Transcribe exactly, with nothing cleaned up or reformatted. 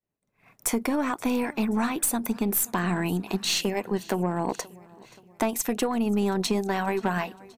to go out there and write something inspiring and share it with the world. Thanks for joining me on Jen Lowry Write.